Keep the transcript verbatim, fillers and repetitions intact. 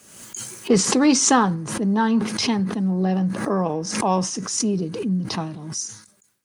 His three sons, the ninth, tenth, and eleventh Earls, all succeeded in the titles.